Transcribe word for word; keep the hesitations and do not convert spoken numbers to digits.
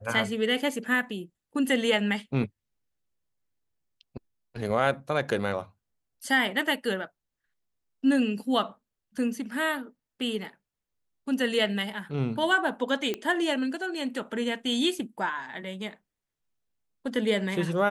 ใช้นะครับชีวิตได้แค่สิบห้าปีคุณจะเรียนไหมอืมหมายถึงว่าตั้งแต่เกิดมาเหรอใช่ตั้งแต่เกิดแบบหนึ่งขวบถึงสิบห้าปีเนี่ยคุณจะเรียนไหมอ่ะอืมเพราะว่าแบบปกติถ้าเรียนมันก็ต้องเรียนจบปริญญาตรียี่สิบกว่าอะไรเงี้ยคุณจะเรียนไหมอ่ะชื่อคิดว่า